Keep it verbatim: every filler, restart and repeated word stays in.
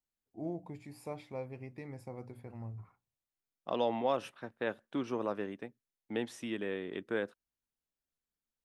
ou que tu saches la vérité, mais ça va te faire mal? Alors moi, je préfère toujours la vérité, même si elle est, elle peut être